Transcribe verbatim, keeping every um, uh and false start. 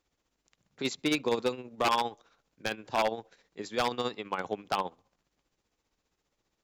Crispy golden brown mantou is well known in my hometown